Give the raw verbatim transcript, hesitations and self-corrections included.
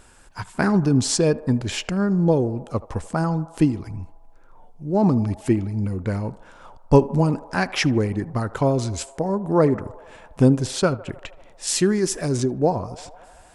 I found them set in the stern mold of profound feeling, womanly feeling, no doubt, but one actuated by causes far greater than the subject, serious as it was.